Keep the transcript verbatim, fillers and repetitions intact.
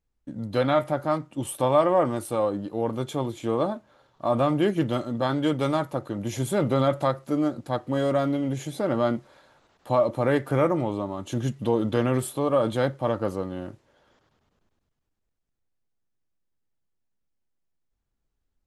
Döner takan ustalar var mesela, orada çalışıyorlar. Adam diyor ki "Dö- ben diyor döner takıyorum." Düşünsene, döner taktığını takmayı öğrendiğimi düşünsene. Ben pa- parayı kırarım o zaman. Çünkü do- döner ustaları acayip para kazanıyor.